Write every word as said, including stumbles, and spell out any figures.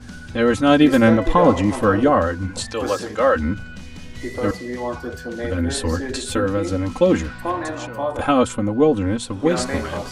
There was not even an apology for a yard, still less a garden. Because we wanted to make any sort to serve as an enclosure, to show off the house from the wilderness of wasteland.